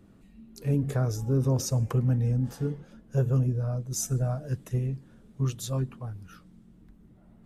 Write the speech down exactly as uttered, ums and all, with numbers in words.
Em caso de adoção permanente, a validade será até os dezoito anos.